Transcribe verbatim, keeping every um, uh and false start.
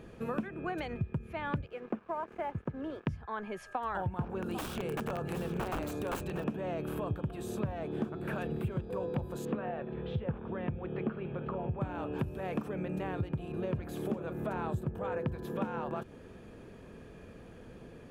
Murdered women found in processed meat on his farm. On my willy shit, dug in a mask, stuffed in a bag, fuck up your slag. I'm cutting pure dope off a slab. Chef Graham with the cleaver gone wild. Bad criminality, lyrics for the files, the product that's vile. I